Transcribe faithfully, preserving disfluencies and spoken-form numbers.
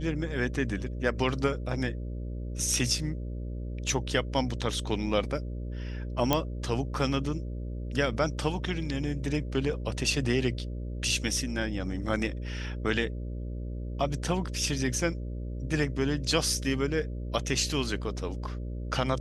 edilir mi? Evet, edilir. Ya bu arada hani seçim çok yapmam bu tarz konularda. Ama tavuk kanadın, ya ben tavuk ürünlerinin direkt böyle ateşe değerek pişmesinden yanayım. Hani böyle, abi tavuk pişireceksen direkt böyle cas diye böyle ateşte olacak o tavuk. Kanat